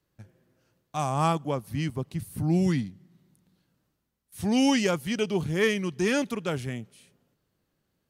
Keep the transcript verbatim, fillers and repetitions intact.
a água viva que flui. Flui a vida do reino dentro da gente.